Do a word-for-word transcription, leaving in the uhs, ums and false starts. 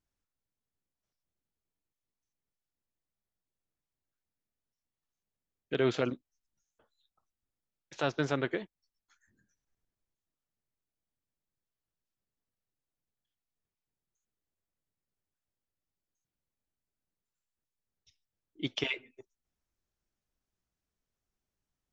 Pero usual, ¿estabas pensando qué? ¿Y qué?